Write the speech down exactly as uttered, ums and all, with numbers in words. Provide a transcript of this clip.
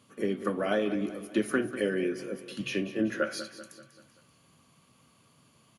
a variety of different areas of teaching interest.